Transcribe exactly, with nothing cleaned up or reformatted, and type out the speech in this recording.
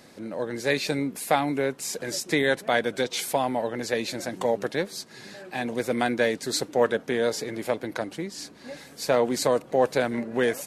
An organization founded and steered by the Dutch farmer organizations and cooperatives, and with a mandate to support their peers in developing countries. So we support them with